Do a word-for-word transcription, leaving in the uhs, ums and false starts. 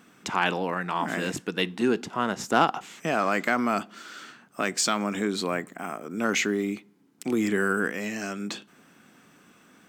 title or an office, right. but they do a ton of stuff. Yeah, like I'm a like someone who's like a nursery leader and